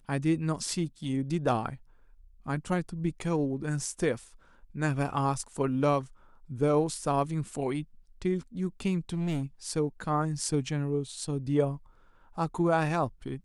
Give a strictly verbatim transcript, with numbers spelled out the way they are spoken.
I did not seek you, did I? I tried to be cold and stiff, never asked for love, though starving for it, till you came to me, so kind, so generous, so dear. How could I help it?